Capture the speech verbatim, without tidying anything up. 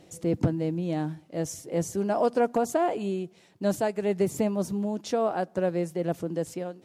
esta pandemia. Es, es una otra cosa y nos agradecemos mucho a través de la Fundación